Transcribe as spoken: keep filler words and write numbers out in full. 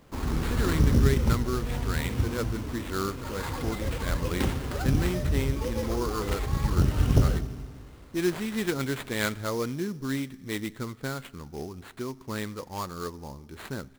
Considering the great number of strains that have been preserved by sporting families and maintained in more or less purity type, it is easy to understand how a new breed may become fashionable and still claim the honor of long descent.